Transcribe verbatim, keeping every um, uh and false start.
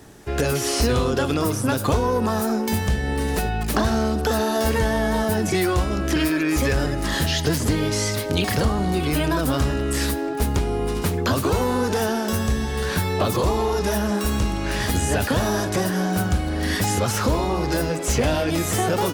Да все давно знакомо, а по радио твердят, что здесь никто не виноват. Погода, погода, с заката, с восхода тянется.